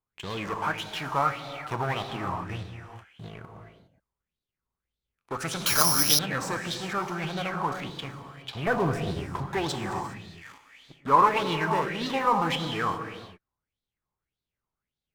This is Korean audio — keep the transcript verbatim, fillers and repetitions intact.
저 이제 파트 칠가 개봉을 앞두고 있는데 역사상 가장 유명한 에스에프 소설 중에 하나라고 볼 수 있죠. 정말 재밌습니다. 두꺼워서 문제. 여러 권이 있는데 일 권만 보시면 돼요.